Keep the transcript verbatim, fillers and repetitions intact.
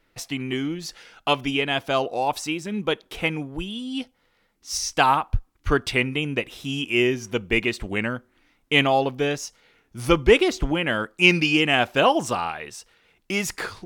news of the N F L offseason, but can we stop pretending that he is the biggest winner in all of this? The biggest winner in the N F L's eyes is